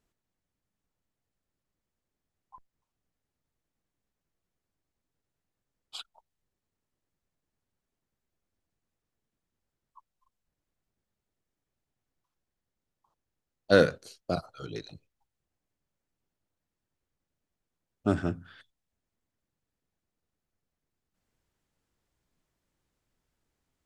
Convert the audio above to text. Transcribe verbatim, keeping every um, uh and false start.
Evet, ben de öyleydim. Hı hı.